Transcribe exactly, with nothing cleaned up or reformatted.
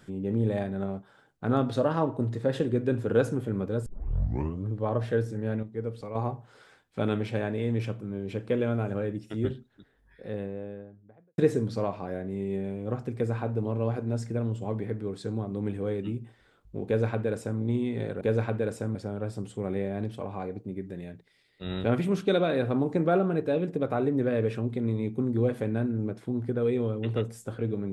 جميله يعني. انا انا بصراحه كنت فاشل جدا في الرسم في المدرسه، ما بعرفش ارسم يعني وكده بصراحه. فانا مش ه- يعني ايه مش هت- مش هتكلم انا عن الهوايه دي كتير. أه بحب ارسم بصراحه يعني. آه، رحت لكذا حد مره، واحد ناس كده من صحابي بيحبوا يرسموا، عندهم الهوايه دي. وكذا حد رسمني كذا حد رسم مثلا رسم صوره ليا يعني، بصراحه عجبتني جدا يعني. مم. فما فيش مشكله بقى. طب ممكن بقى لما نتقابل تبقى تعلمني بقى يا باشا، ممكن يكون جوايا فنان مدفون كده وايه وانت تستخرجه من